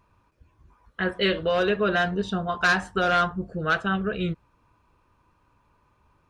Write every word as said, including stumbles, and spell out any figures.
از اقبال بلند شما قصد دارم حکومتم رو این